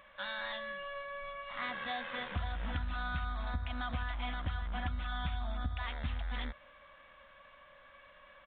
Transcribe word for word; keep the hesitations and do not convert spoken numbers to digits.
I'm, I just just up in the mall, in my white and I'm out for the mall, like you couldn't.